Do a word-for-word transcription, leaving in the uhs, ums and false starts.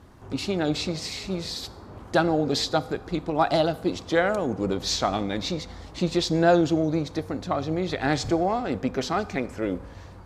You know, she's, she's done all the stuff that people like Ella Fitzgerald would have sung, and she's, she just knows all these different types of music, as do I, because I came through